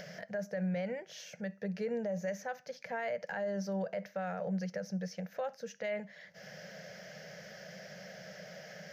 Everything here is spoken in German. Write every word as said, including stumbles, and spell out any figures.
dass der Mensch mit Beginn der Sesshaftigkeit, also etwa, um sich das ein bisschen vorzustellen,